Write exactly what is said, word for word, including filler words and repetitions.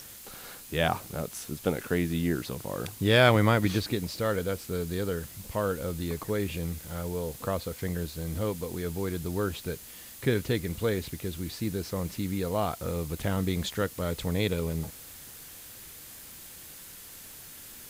yeah, that's it's been a crazy year so far. Yeah, we might be just getting started. That's the, the other part of the equation. Uh, we'll cross our fingers and hope, but we avoided the worst that could have taken place, because we see this on T V a lot, of a town being struck by a tornado, and